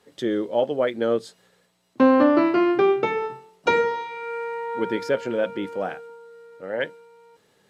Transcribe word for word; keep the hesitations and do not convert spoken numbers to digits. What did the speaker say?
to all the white notes, with the exception of that B flat. All right?